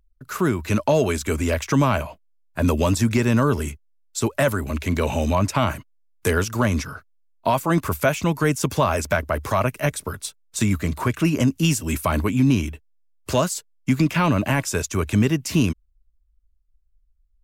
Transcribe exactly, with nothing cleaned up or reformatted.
crew can always go the extra mile, and the ones who get in early so everyone can go home on time. There's Grainger, offering professional-grade supplies backed by product experts so you can quickly and easily find what you need. Plus, you can count on access to a committed team